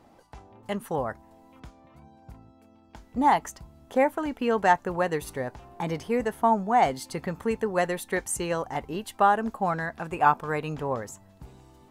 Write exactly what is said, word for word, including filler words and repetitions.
and floor. Next, carefully peel back the weather strip and adhere the foam wedge to complete the weather strip seal at each bottom corner of the operating doors.